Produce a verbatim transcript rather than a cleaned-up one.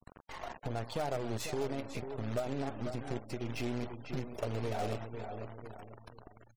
una chiara allusione e condanna di tutti i regimi dittatoriali.